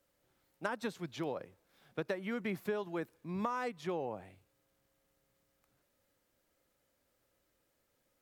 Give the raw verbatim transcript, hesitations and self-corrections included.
Not just with joy, but that you would be filled with my joy.